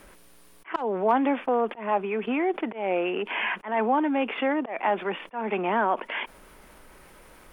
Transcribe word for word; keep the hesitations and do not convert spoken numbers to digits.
How wonderful to have you here today. And I want to make sure that as we're starting out,